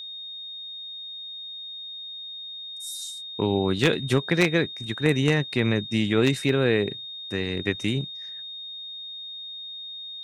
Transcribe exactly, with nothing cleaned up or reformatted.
O yo, yo, cre- yo creería que me, di- yo difiero de, de, de ti.